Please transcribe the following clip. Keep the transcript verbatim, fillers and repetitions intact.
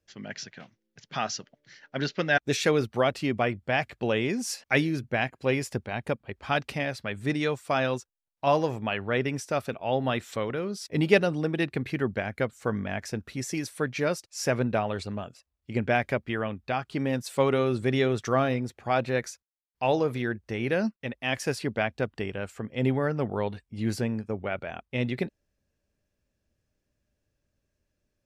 from Mexico. It's possible. I'm just putting that. This show is brought to you by Backblaze. I use Backblaze to back up my podcast, my video files, all of my writing stuff, and all my photos. And you get unlimited computer backup for Macs and P Cs for just seven dollars a month. You can back up your own documents, photos, videos, drawings, projects, all of your data, and access your backed up data from anywhere in the world using the web app. And you can